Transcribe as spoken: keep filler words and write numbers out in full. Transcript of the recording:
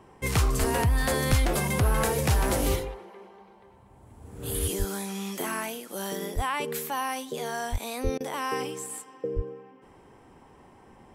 You and I were like fire and ice.